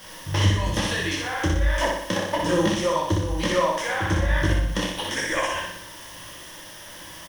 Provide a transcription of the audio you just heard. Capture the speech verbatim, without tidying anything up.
New York City, New York, New York, New York.